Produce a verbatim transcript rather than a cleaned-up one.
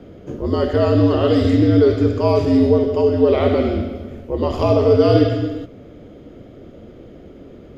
وما كانوا عليه من الاعتقاد والقول والعمل وما خالف ذلك